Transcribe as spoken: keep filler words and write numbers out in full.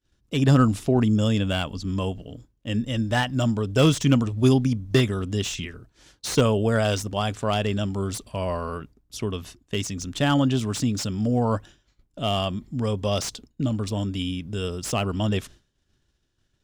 eight hundred forty million dollars of that was mobile. And and that number, those two numbers will be bigger this year. So whereas the Black Friday numbers are sort of facing some challenges, we're seeing some more um, robust numbers on the, the Cyber Monday.